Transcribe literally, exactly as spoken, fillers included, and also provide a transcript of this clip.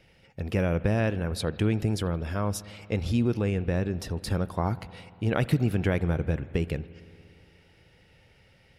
and get out of bed, and I would start doing things around the house, and he would lay in bed until ten o'clock. You know, I couldn't even drag him out of bed with bacon.